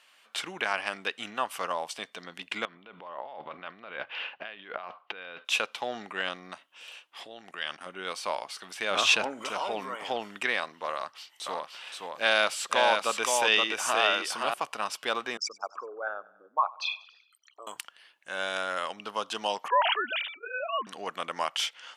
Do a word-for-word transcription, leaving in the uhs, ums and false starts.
Jag tror det här hände innan förra avsnittet, men vi glömde bara av att nämna det, är ju att eh, Chet Holmgren Holmgren, hörde du jag sa? Ska vi säga ja, Chet Holmgren, Holm, Holmgren bara så, ja, så. Eh, skadade, eh, skadade sig, sig här, här, som jag fattar han spelade in en sån här Pro-Am-match ja. eh, om det var Jamal Crawford ordnade match,